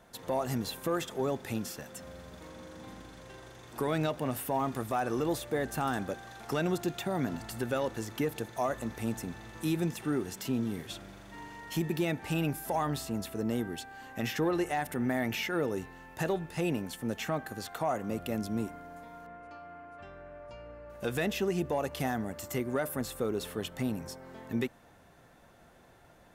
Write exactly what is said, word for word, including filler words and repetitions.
bought him his first oil paint set. Growing up on a farm provided little spare time, but Glenn was determined to develop his gift of art and painting, even through his teen years. He began painting farm scenes for the neighbors, and shortly after marrying Shirley, peddled paintings from the trunk of his car to make ends meet. Eventually, he bought a camera to take reference photos for his paintings, and began